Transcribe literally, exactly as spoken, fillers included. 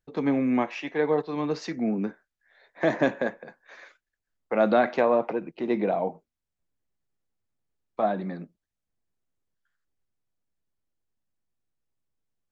Eu tomei uma xícara e agora estou tomando a segunda. Para dar aquela, pra aquele grau. Fale, man.